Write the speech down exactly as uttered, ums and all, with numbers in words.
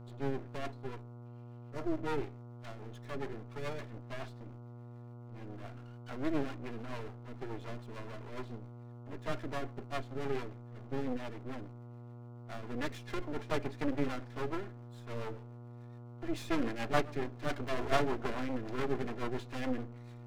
to do the fact that every day uh, was covered in prayer and fasting. And uh, I really want you to know what the results of all that was. And we talked about the possibility of, of doing that again. Uh, the next trip looks like it's going to be in October, so pretty soon. And I'd like to talk about why we're going and where we're going to go this time. And